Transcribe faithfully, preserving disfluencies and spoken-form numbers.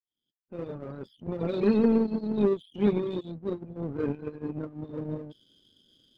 तस्मै श्री गुरुवे नमः।